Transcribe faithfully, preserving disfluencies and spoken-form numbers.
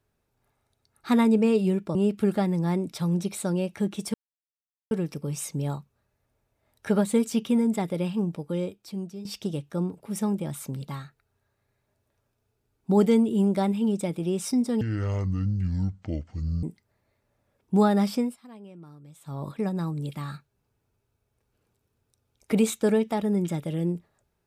하나님의 율법이 불가능한 정직성의 그 기초를 두고 있으며 그것을 지키는 자들의 행복을 증진시키게끔 구성되었습니다. 모든 인간 행위자들이 순종해야 하는 율법은 무한하신 사랑의 마음에서 흘러나옵니다. 그리스도를 따르는 자들은